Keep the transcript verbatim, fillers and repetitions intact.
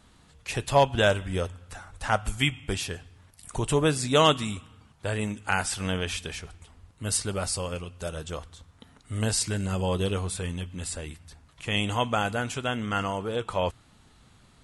کتاب در بیاد، تبویب بشه. کتب زیادی در این عصر نوشته شد، مثل بصائر الدرجات، مثل نوادر حسین ابن سعید، که اینها بعداً شدن منابع کافی